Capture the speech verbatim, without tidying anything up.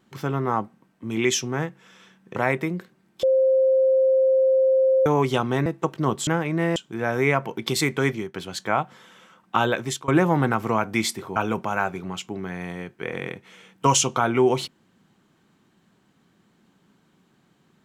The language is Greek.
που θέλω να μιλήσουμε, writing και για μένα top notch. Είναι, δηλαδή, από, και εσύ το ίδιο είπες βασικά, αλλά δυσκολεύομαι να βρω αντίστοιχο καλό παράδειγμα, ας πούμε, ε, τόσο καλού, όχι